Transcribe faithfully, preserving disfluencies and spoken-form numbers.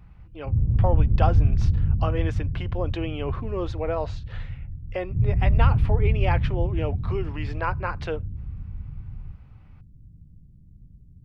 you know, probably dozens of innocent people and doing, you know, who knows what else, and and not for any actual, you know, good reason, not not to